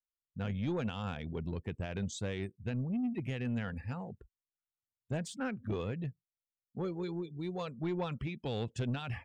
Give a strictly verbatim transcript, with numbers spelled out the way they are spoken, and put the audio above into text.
Now, you and I would look at that and say, then we need to get in there and help. That's not good. We we we want we want people to not